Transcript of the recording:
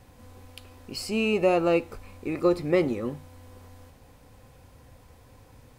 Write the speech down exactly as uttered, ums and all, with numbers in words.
you see that, like, if you go to menu,